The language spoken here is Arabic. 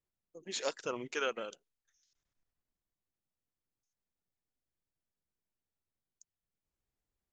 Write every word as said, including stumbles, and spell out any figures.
مفيش اكتر من كده. لا لا.